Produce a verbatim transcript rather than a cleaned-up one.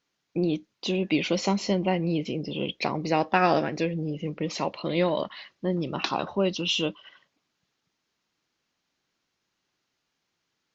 你就是比如说像现在你已经就是长比较大了嘛，就是你已经不是小朋友了，那你们还会就是